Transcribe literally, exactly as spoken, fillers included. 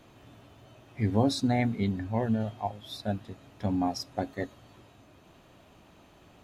He was named in honour of Saint Thomas Becket.